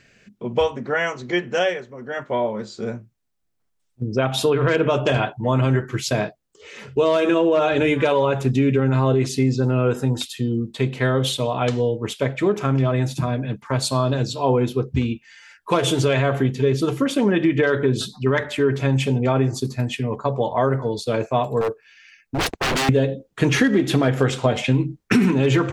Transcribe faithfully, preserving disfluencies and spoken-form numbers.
above the ground's a good day, as my grandpa always said. He's absolutely right about that, one hundred percent. Well, I know uh, I know you've got a lot to do during the holiday season and other things to take care of, so I will respect your time and the audience time and press on, as always, with the questions that I have for you today. So the first thing I'm going to do, Derek, is direct your attention and the audience attention to a couple of articles that I thought were that contribute to my first question. As you're